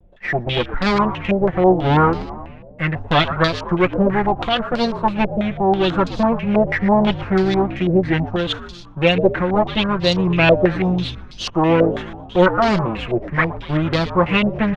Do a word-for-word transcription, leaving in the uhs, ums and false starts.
should be apparent to the whole world, and thought that to recover the confidence of the people was a point much more material to his interest than the collecting of any magazines, scrolls, or armies which might breed apprehension